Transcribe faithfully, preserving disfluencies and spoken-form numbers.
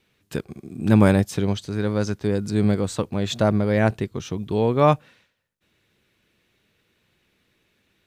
nem olyan egyszerű most azért a vezetőedző, meg a szakmai stáb, meg a játékosok dolga.